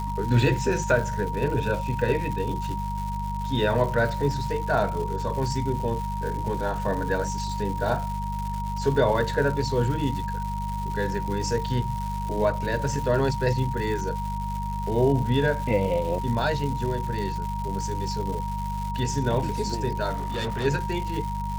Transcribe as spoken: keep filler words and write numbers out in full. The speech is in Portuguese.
do jeito que você está descrevendo, já fica evidente que é uma prática insustentável. Eu só consigo encont- encontrar a forma dela se sustentar sob a ótica da pessoa jurídica. O que eu quero dizer com isso é que o atleta se torna uma espécie de empresa, ou vira é. imagem de uma empresa, como você mencionou. Porque senão fica insustentável. E a empresa tem de